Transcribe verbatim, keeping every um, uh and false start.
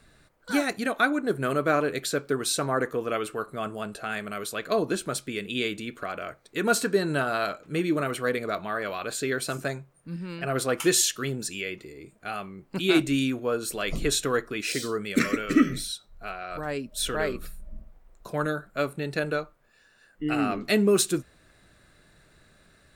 Yeah, you know, I wouldn't have known about it, except there was some article that I was working on one time, and I was like, oh, this must be an E A D product. It must have been uh, maybe when I was writing about Mario Odyssey or something, mm-hmm. and I was like, this screams E A D. Um, E A D was, like, historically Shigeru Miyamoto's uh, right, sort right. of corner of Nintendo. Mm. Um, and most of